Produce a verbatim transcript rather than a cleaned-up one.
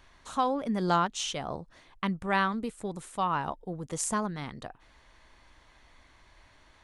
Hole in the large shell and brown before the fire or with the salamander.